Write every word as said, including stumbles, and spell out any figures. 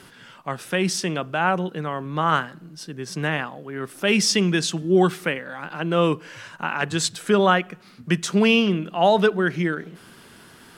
are facing a battle in our minds. It is now. We are facing this warfare. I, I know, I just feel like between all that we're hearing,